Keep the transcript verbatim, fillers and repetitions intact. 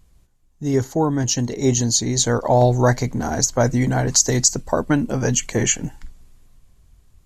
The aforementioned agencies are all recognized by the United States Department of Education.